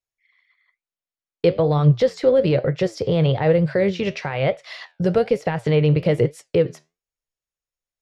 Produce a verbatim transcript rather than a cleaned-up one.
it belonged just to Olivia or just to Annie, I would encourage you to try it. The book is fascinating because it's it's